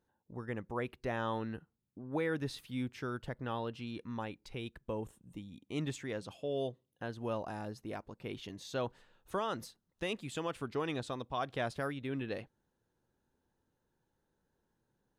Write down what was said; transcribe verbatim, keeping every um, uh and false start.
We're going to break down where this future technology might take both the industry as a whole as well as the applications. So, Franz, thank you so much for joining us on the podcast. How are you doing today?